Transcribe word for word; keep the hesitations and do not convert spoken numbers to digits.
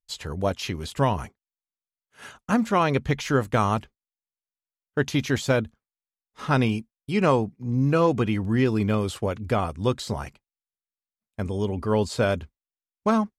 asked her what she was drawing. "I'm drawing a picture of God." Her teacher said, "Honey, you know nobody really knows what God looks like." And the little girl said, "Well,